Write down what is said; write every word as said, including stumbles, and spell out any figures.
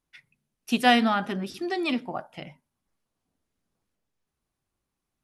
디자이너한테는 힘든 일일 것 같아.